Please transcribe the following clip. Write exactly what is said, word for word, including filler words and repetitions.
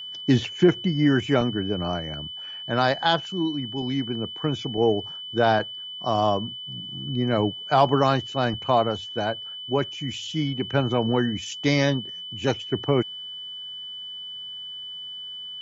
is fifty years younger than I am. And I absolutely believe in the principle that, um, you know, Albert Einstein taught us that what you see depends on where you stand juxtaposed